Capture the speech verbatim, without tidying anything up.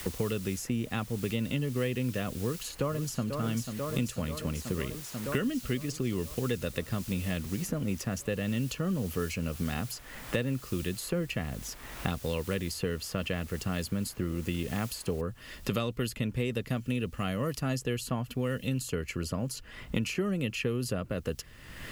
reportedly see Apple begin integrating that work starting sometime in twenty twenty-three. Gurman previously reported that the company had recently tested an internal version of Maps that included search ads. Apple already serves such advertisements through the App Store. Developers can pay the company to prioritize their software in search results, ensuring it shows up at the t